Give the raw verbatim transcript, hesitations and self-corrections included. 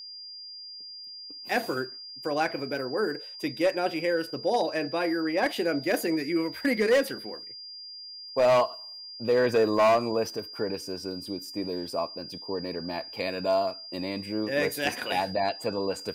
effort, for lack of a better word, to get Najee Harris the ball. And by your reaction, I'm guessing that you have a pretty good answer for me. Well, there's a long list of criticisms with Steelers offensive coordinator Matt Canada, and Andrew, exactly. Let's just add that to the list of